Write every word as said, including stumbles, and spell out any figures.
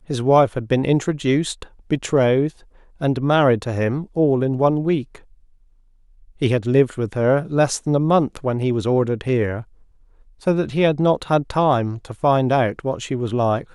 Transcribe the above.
His wife had been introduced, betrothed, and married to him all in one week. He had lived with her less than a month when he was ordered here, so that he had not had time to find out what she was like